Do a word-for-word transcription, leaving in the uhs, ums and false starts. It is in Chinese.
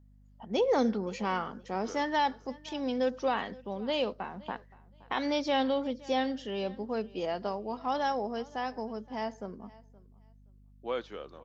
肯定能堵上，只要现在不拼命的赚，总得有办法。他们那些人都是兼职，也不会别的。我好歹我会 cycle 会 pass 吗？我也觉得，